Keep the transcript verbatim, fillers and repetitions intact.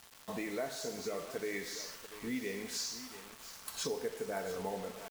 the lessons of today's readings, so we'll get to that in a moment.